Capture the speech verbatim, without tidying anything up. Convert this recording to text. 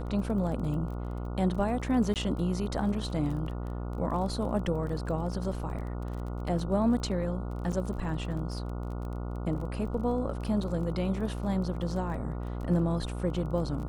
protecting from lightning, and by a transition easy to understand, were also adored as gods of the fire, as well material as of the passions, and were capable of kindling the dangerous flames of desire in the most frigid bosom.